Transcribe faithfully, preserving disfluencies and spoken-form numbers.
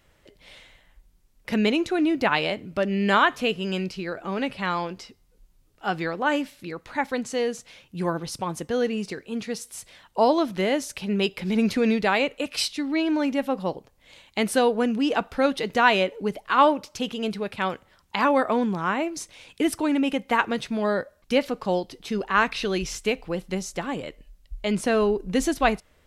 Committing to a new diet, but not taking into your own account of your life, your preferences, your responsibilities, your interests, all of this can make committing to a new diet extremely difficult. And so when we approach a diet without taking into account our own lives, it is going to make it that much more difficult to actually stick with this diet. And so this is why it's